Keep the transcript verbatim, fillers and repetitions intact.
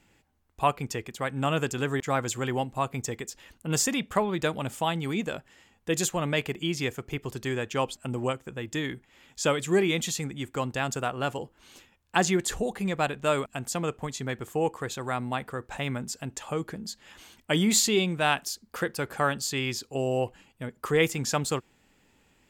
parking tickets, right? None of the delivery drivers really want parking tickets. And the city probably don't want to fine you either. They just want to make it easier for people to do their jobs and the work that they do. So it's really interesting that you've gone down to that level. As you were talking about it though, and some of the points you made before, Chris, around micropayments and tokens, are you seeing that cryptocurrencies or, you know, creating some sort of